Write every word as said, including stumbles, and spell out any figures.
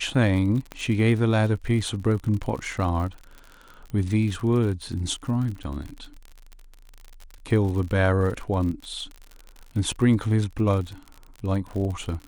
saying, she gave the lad a piece of broken pot shard with these words inscribed on it: "Kill the bearer at once, and sprinkle his blood like water